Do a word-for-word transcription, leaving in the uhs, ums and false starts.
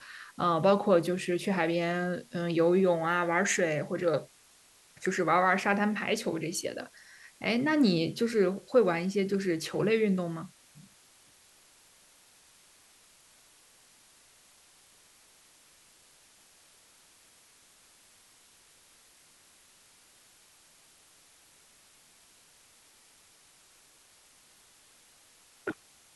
呃，包括就是去海边，嗯，游泳啊，玩水，或者就是玩玩沙滩排球这些的。哎，那你就是会玩一些就是球类运动吗？